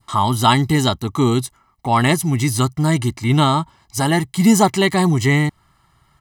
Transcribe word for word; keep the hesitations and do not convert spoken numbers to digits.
हांव जाण्टें जातकच कोणेंच म्हजी जतनाय घेतली ना जाल्यार कितें जातलें काय म्हजें?